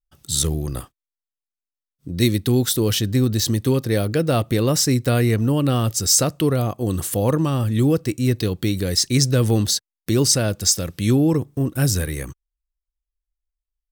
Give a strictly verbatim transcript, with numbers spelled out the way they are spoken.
Zūna. divi tūkstoši divdesmit otrajā gadā pie lasītājiem nonāca saturā un formā ļoti ietilpīgais izdevums Pilsēta starp jūru un ezeriem.